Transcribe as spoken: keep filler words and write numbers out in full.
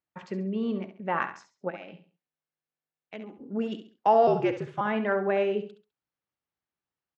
to mean that way. And we all get to find our way